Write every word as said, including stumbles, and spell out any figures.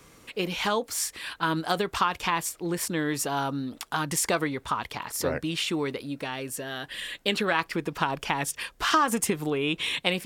It helps um, other podcast listeners um, uh, discover your podcast. So right. be sure that you guys uh, interact with the podcast positively. And if